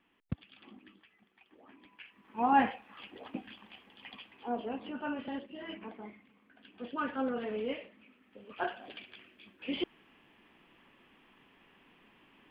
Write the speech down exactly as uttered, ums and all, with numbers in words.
Ouais. Ah, bien sûr, pas me s'inspirer. Attends. Franchement, le temps de me réveiller. Hop.